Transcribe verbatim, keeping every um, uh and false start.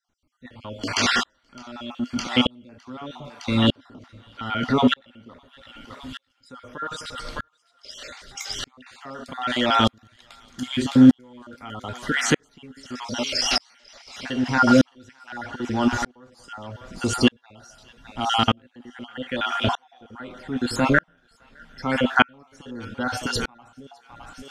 那种呃呃 the drill and uh, drill and drill. So first, start by uh, using your uh, three sixteenths drill. I didn't have it exactly one fourth, so just did uh, and you're going to make it uh, right through the center. Try to balance it as best as possible.